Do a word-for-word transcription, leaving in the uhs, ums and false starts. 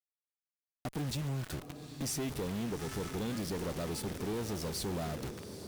Aprendi muito e sei que ainda vou ter grandes e agradáveis surpresas ao seu lado.